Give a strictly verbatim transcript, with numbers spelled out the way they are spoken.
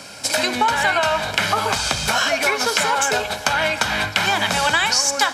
You both are. Oh, you're so sexy. Yeah, when I stuck